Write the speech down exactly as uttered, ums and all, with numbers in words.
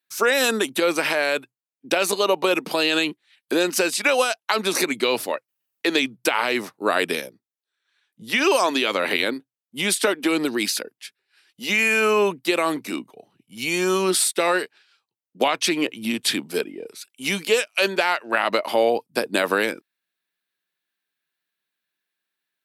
Friend goes ahead, does a little bit of planning, and then says, you know what? I'm just going to go for it. And they dive right in. You, on the other hand, you start doing the research. You get on Google. You start watching YouTube videos. You get in that rabbit hole that never ends.